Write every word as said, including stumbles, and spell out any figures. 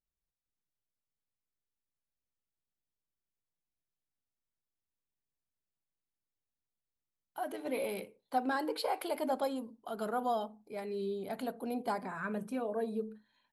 هتفرق ايه؟ طب ما عندكش اكله كده طيب اجربها؟ يعني اكله تكون انت عملتيها قريب،